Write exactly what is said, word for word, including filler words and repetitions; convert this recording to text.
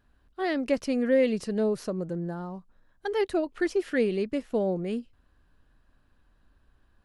I am getting really to know some of them now, and they talk pretty freely before me.